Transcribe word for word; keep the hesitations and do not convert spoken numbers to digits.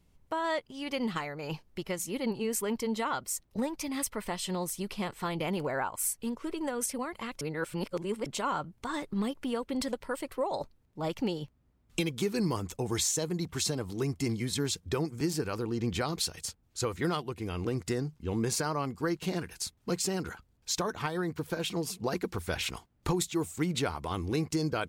But you didn't hire me because you didn't use LinkedIn Jobs. LinkedIn has professionals you can't find anywhere else, including those who aren't active in your job, but might be open to the perfect role, like me. In a given month, over seventy percent of LinkedIn users don't visit other leading job sites. So if you're not looking on LinkedIn, you'll miss out on great candidates like Sandra. Start hiring professionals like a professional. Post your free job on linkedin dot